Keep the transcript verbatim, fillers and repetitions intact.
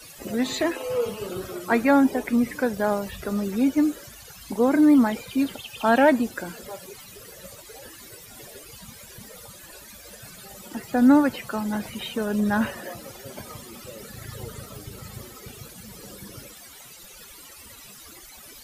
выше. А я вам так и не сказала, что мы едем в горный массив Арабика. Остановочка у нас еще одна.